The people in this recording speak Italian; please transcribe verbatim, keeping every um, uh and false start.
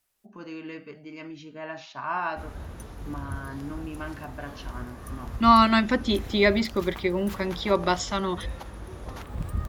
Un po' delle- degli amici che hai lasciato, ma non mi manca Bracciano, no. No, no, infatti ti capisco perché comunque anch'io a Bassano